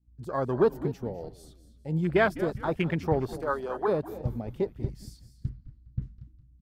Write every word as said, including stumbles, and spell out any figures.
are the width controls. And you guessed it, I can control the stereo width of my kit piece.